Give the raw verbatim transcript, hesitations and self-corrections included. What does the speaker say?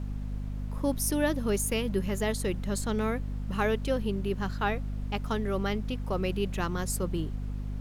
খুবছুৰট হৈছে দুহেজাৰ চৈধ্য চনৰ ভাৰতীয় হিন্দী ভাষাৰ এখন ৰোমান্টিক কমেডী ড্ৰামা ছবি।